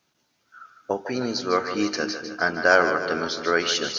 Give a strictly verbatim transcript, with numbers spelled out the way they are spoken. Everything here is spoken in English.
Opinions were heated, and there were demonstrations.